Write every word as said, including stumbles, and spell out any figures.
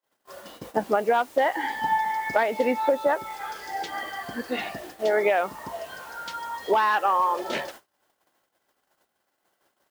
That's my drop set. Right into these push-ups. Okay, here we go. Wide arms.